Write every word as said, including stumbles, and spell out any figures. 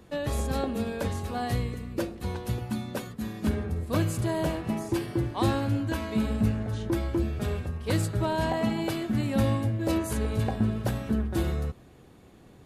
Summer's flight, footsteps on the beach, kissed by